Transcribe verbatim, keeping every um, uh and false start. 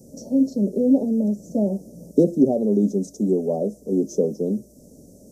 tension in on myself. If you have an allegiance to your wife or your children,